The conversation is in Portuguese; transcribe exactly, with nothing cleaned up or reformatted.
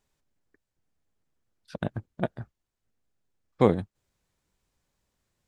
É, é, foi.